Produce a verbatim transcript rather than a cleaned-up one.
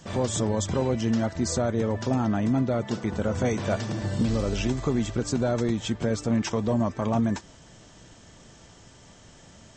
Kosovo o sprovođenju Ahtisarijevog plana i mandatu Petera Fejta. Milorad Živković, predsjedavajući predstavničkog doma parlamenta.